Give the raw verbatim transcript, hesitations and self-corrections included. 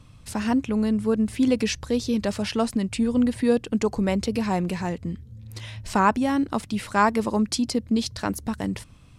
Verhandlungen wurden viele Gespräche hinter verschlossenen Türen geführt und Dokumente geheim gehalten. Fabian auf die Frage, warum T T I P nicht transparent